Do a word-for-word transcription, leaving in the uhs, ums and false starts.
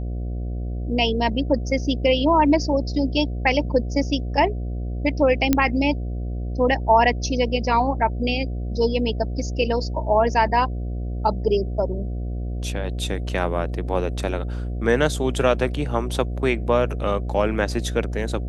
नहीं, मैं अभी खुद से सीख रही हूँ और मैं सोच रही हूँ कि पहले खुद से सीख कर फिर थोड़े टाइम बाद में थोड़े और अच्छी जगह जाऊं और अपने जो ये मेकअप की स्किल है उसको और ज्यादा अपग्रेड करूं। अच्छा अच्छा, क्या बात है, बहुत अच्छा लगा। मैं ना सोच रहा था कि हम सबको एक बार कॉल मैसेज करते हैं, सब